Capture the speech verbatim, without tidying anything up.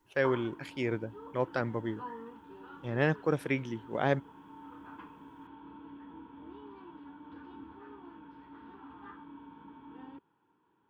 الفاول الاخير ده اللي هو بتاع مبابي ده. يعني انا الكرة في رجلي وقاعد.